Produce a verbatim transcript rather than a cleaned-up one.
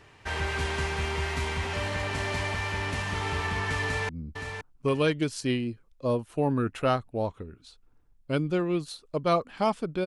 The legacy of former track walkers. And there was about half a